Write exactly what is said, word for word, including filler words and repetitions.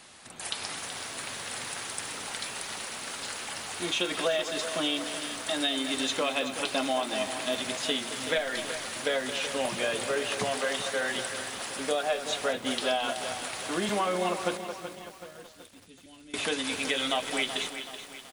Make sure the glass is clean, and then you can just go ahead and put them on there. As you can see, very, very strong, guys. Very strong, very sturdy. You go ahead and spread these out. The reason why we want to put these first is because you want to make sure that you can get enough weight to